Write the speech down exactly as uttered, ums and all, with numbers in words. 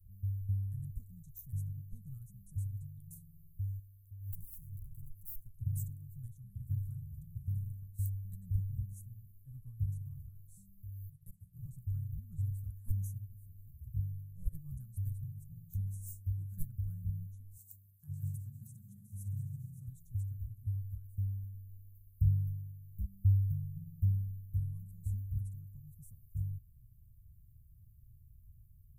and then put them into chests that were organised and accessible to it. To this end, I developed a script that would store information on every kind of object we could come across, and then put them in this long, ever-growing list of archives. If I come across a brand new resource that I hadn't seen before, or it runs out of space in one of its old chests, it would create a brand new chest, add that to the list of chests, and then put those chests directly into the archive. And in one fell swoop, my storage problems were solved.